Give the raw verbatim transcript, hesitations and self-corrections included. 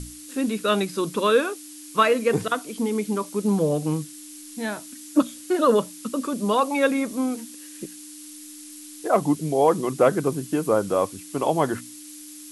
Finde ich gar nicht so toll, weil jetzt sage ich nämlich noch guten Morgen. Ja. So, guten Morgen, ihr Lieben. Ja, guten Morgen und danke, dass ich hier sein darf. Ich bin auch mal gespannt.